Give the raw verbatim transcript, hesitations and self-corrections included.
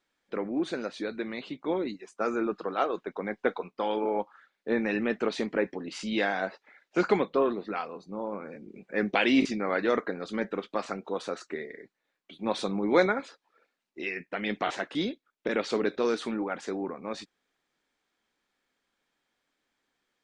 Metrobús en la Ciudad de México y estás del otro lado, te conecta con todo. En el metro siempre hay policías. Es como todos los lados, ¿no? En, en París y Nueva York, en los metros pasan cosas que pues, no son muy buenas. Eh, también pasa aquí, pero sobre todo es un lugar seguro, ¿no? Si